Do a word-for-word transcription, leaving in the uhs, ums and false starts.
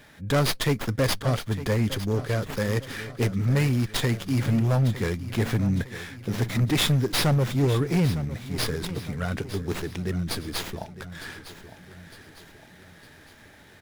does take the best part of a day to walk out there. It may take even longer given the condition that some of you are in, he says, looking round at the withered limbs of his flock.